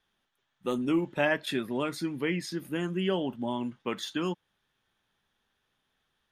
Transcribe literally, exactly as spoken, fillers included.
The new patch is less invasive than the old one, but still